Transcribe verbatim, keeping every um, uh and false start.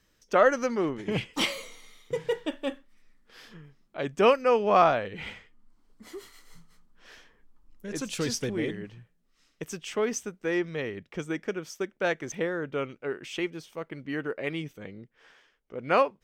Start of the movie. I don't know why. It's, it's a choice they weird. made. It's a choice that they made because they could have slicked back his hair or done or shaved his fucking beard or anything, but nope.